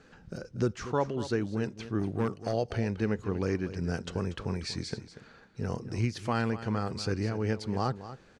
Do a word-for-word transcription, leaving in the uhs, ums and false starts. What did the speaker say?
Uh, the troubles they went through weren't all pandemic related in that twenty twenty season. You know, he's finally come out and said, yeah, we had some lock.